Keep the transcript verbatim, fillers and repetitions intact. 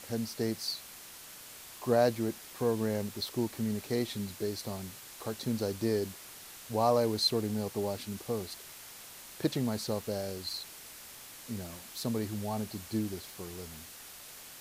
Penn State's graduate program at the School of Communications based on cartoons I did while I was sorting mail at the Washington Post, pitching myself as, you know, somebody who wanted to do this for a living.